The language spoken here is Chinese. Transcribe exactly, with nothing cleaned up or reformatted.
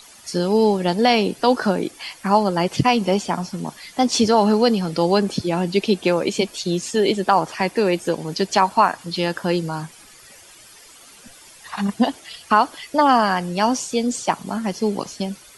植物、人类都可以，然后我来猜你在想什么，但其中我会问你很多问题，然后你就可以给我一些提示，一直到我猜对为止，我们就交换，你觉得可以吗？好，那你要先想吗？还是我先？